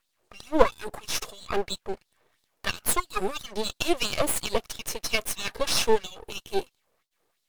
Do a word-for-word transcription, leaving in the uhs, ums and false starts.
Bioökostrom anbieten. Dazu gehören die E W S-Elektrizitätswerke Schönau E G.